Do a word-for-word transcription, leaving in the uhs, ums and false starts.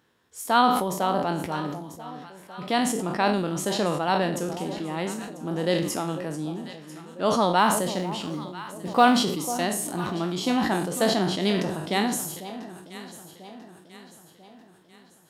Star for Startup Unplugged. בכנס התמקדנו בנושא של הובלה באמצעות K P Is, מדדי ביצוע מרכזיים, לאורך ארבעה סשנים שונים. לכל מי שפספס, אנחנו מגישים לכם את הסשן השני מתוך הכנס,